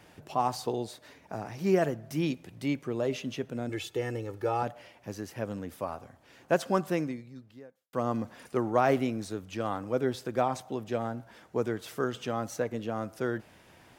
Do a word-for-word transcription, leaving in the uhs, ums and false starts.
apostles. Uh, he had a deep, deep relationship and understanding of God as his heavenly Father. That's one thing that you get from the writings of John, whether it's the Gospel of John, whether it's First John, Second John, Third.